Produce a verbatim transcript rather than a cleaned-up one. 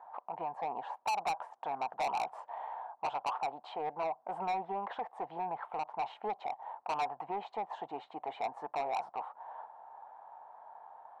Więcej niż Starbucks czy McDonald's. Może pochwalić się jedną z największych cywilnych flot na świecie, ponad dwieście trzydzieści tysięcy pojazdów.